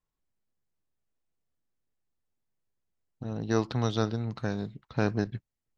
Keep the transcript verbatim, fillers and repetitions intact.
Ha, yalıtım özelliğini mi kaybe- kaybediyor?